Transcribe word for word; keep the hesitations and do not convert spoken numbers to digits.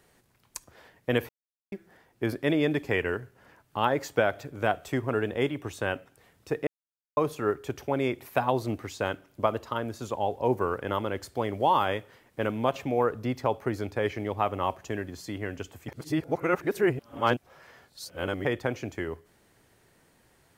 And if history is any indicator, I expect that two hundred eighty percent to end closer to twenty-eight thousand percent by the time this is all over, and I'm going to explain why in a much more detailed presentation you'll have an opportunity to see here in just a few minutes. And pay attention to.